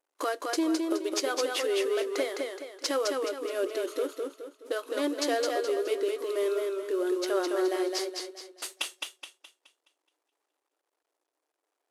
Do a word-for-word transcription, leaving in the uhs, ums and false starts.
Kot tin obi cako cwer matek cawa bit me odilo dok nen calo obi medo kumeno pi wang cawa malac.